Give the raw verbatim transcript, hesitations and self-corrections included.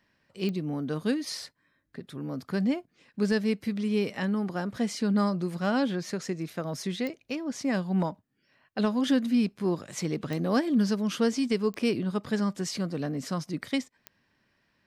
et du monde russe, que tout le monde connaît. Vous avez publié un nombre impressionnant d'ouvrages sur ces différents sujets et aussi un roman. Alors aujourd'hui, pour célébrer Noël, nous avons choisi d'évoquer une représentation de la naissance du Christ